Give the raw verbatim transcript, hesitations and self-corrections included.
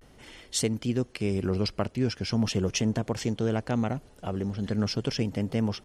sentido que los dos partidos, que somos el ochenta por ciento de la Cámara, hablemos entre nosotros e intentemos